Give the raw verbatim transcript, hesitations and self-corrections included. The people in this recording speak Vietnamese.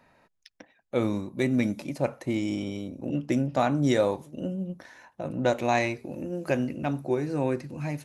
Ừ, bên mình kỹ thuật thì cũng tính toán nhiều, cũng ờ, đợt này cũng gần những năm cuối rồi thì cũng hay